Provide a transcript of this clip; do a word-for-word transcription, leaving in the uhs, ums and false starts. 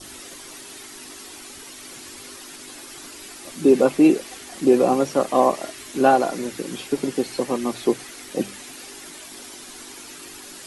بيبقى في بيبقى مثلا اه لا لا مش مش فكرة السفر نفسه.